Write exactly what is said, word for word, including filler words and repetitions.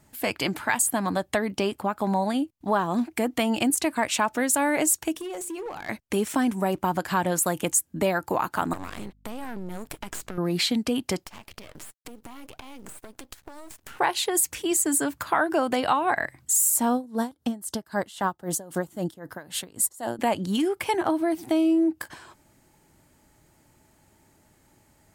Perfect impress them on the third date guacamole? Well, good thing Instacart shoppers are as picky as you are. They find ripe avocados like it's their guac on the line. They are milk expiration date detectives. They bag eggs like the twelve precious pieces of cargo they are. So let Instacart shoppers overthink your groceries so that you can overthink